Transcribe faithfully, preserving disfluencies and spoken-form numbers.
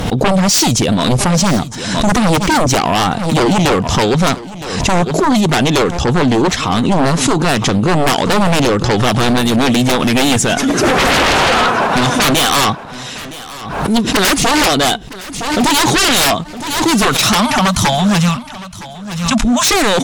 我观察细节嘛，我就发现了这个大爷鬓角啊有一绺头发，就是故意把那绺头发留长，用来覆盖整个脑袋的那绺头发。朋友们有没有理解我这个意思？你们画面啊，你本来挺好的，他一换了，一会嘴长长的头发就就不是